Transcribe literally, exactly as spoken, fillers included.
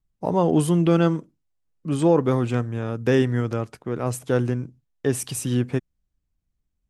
Ama uzun dönem zor be hocam ya. Değmiyordu artık böyle askerliğin eskisi gibi pek.